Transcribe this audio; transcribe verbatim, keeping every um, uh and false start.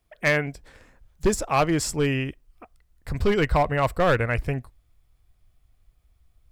And this obviously completely caught me off guard, and I think